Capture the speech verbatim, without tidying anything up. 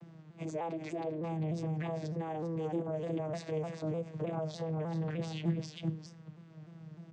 His attitude and manners and practice not only they were the most faithfully, but also were unchristian Christians.